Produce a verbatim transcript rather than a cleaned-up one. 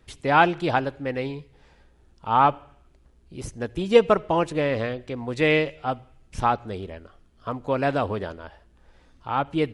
इश्तियाल की हालत में नहीं, आप इस नतीजे पर पहुंच गए हैं कि मुझे अब साथ नहीं रहना, हमको अलहदा हो जाना है। आप ये